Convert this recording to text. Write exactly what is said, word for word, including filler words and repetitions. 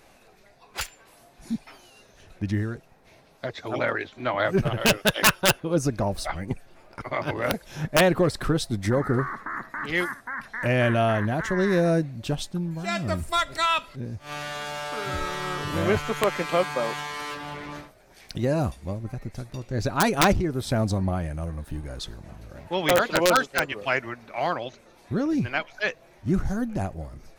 Did you hear it? That's hilarious. No, I have not heard it. It was a golf swing. Oh, really? And, of course, Chris the Joker. You. And, uh, naturally, uh, Justin Brown. Shut the fuck up! Yeah. We missed the fucking tugboat. Yeah, well, we got the tugboat there. I, I hear the sounds on my end. I don't know if you guys hear them. Right? Well, we heard the first time you played with Arnold. Really? And that was it. You heard that one.